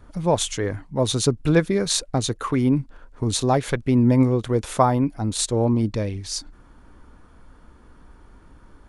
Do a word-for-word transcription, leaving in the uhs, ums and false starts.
of Austria was as oblivious as a queen whose life had been mingled with fine and stormy days.